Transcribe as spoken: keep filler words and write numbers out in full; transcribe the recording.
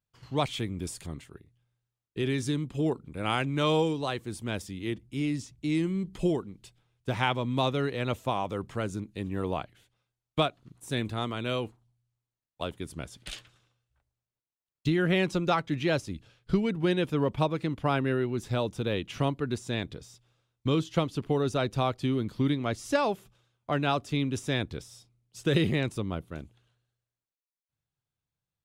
crushing this country. It is important, and I know life is messy. It is important to have a mother and a father present in your life. But at the same time, I know life gets messy. Dear handsome Doctor Jesse, who would win if the Republican primary was held today, Trump or DeSantis? Most Trump supporters I talk to, including myself, are now Team DeSantis. Stay handsome, my friend.